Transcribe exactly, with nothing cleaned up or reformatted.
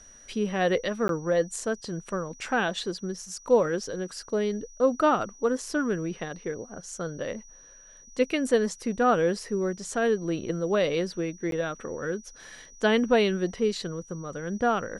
if he had ever read such infernal trash as Missus Gore's, and exclaimed, "Oh God, what a sermon we had here last Sunday." Dickens and his two daughters, who were decidedly in the way, as we agreed afterwards, dined by invitation with the mother and daughter.